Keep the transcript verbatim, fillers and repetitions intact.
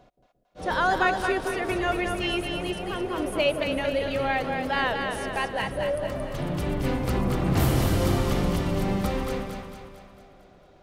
To all of our troops serving overseas, please come home safe and know that you are loved. God bless.